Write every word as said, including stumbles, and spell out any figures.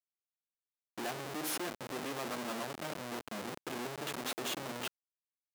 La notizia deriva da una nota in motivi per l'intrasmissione.